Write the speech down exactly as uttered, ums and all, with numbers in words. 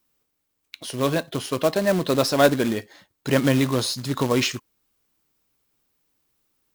Su, su Tottenhamu tada savaitgalį Premier lygos dvikova išvyko